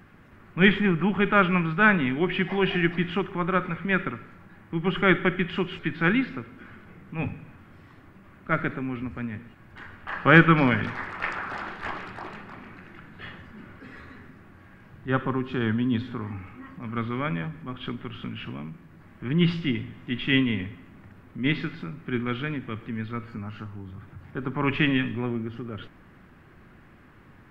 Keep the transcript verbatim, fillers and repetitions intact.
Но если в двухэтажном здании общей площадью пятьсот квадратных метров выпускают по пятьсот специалистов, ну, как это можно понять? Поэтому я поручаю министру образования Бахытжан Турсуновичу вам внести в течение месяца предложение по оптимизации наших вузов. Это поручение главы государства.